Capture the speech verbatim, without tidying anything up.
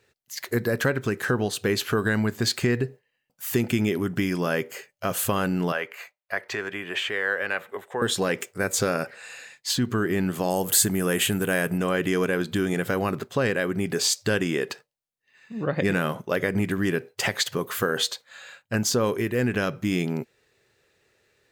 I tried to play Kerbal Space Program with this kid, thinking it would be like a fun like activity to share. And I've, of course, like that's a super involved simulation that I had no idea what I was doing. And if I wanted to play it, I would need to study it. Right. You know, like I'd need to read a textbook first. And so it ended up being